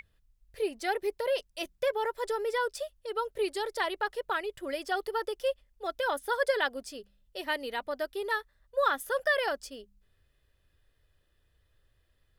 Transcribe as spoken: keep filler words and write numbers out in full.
Freezer ଭିତରେ ଏତେ ବରଫ ଜମିଯାଉଛି ଏବଂ ଫ୍ରିଜର୍ ଚାରିପାଖେ ପାଣି ଠୁଳେଇ ଯାଉଥିବା ଦେଖି ମୋତେ ଅସହଜ ଲାଗୁଛି, ଏହା ନିରାପଦ କି ନା, ମୁଁ ଆଶଙ୍କାରେ ଅଛି।